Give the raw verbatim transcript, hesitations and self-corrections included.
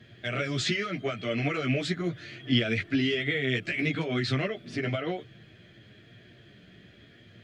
Reducido en cuanto a número de músicos y a despliegue técnico y sonoro, sin embargo,